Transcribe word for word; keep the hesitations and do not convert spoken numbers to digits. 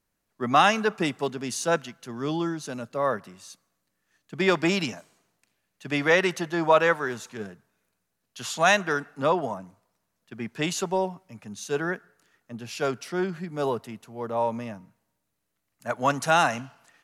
Remind the people to be subject to rulers and authorities, to be obedient, to be ready to do whatever is good, to slander no one, to be peaceable and considerate, and to show true humility toward all men. At one time,